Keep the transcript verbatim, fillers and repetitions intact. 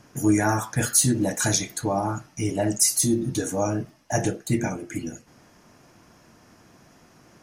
Le brouillard perturbe la trajectoire et l'altitude de vol adoptée par le pilote.